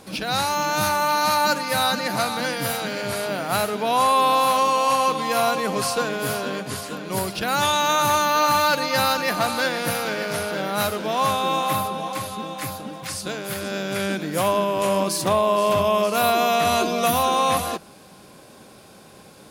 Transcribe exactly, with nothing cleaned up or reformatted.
شهر یعنی همه ارباب یعنی حسین، نوکر یعنی همه ارباب حسین. یا سار الله